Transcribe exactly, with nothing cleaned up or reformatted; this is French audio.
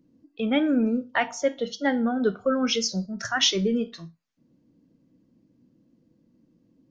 Et Nannini accepte finalement de prolonger son contrat chez Benetton.